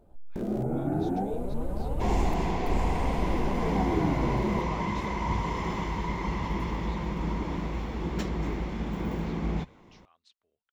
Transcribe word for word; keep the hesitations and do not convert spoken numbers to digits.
transport